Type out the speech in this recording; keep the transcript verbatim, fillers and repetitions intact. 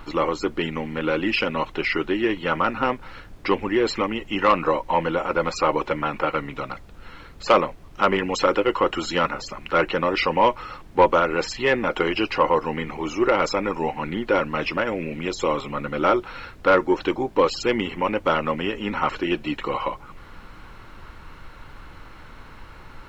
از لحاظ بین‌المللی شناخته شده یمن هم جمهوری اسلامی ایران را عامل عدم ثبات منطقه می‌داند. سلام، امیر مصدق کاتوزیان هستم. در کنار شما با بررسی نتایج چهارمین حضور حسن روحانی در مجمع عمومی سازمان ملل در گفتگو با سه میهمان برنامه این هفته دیدگاه‌ها.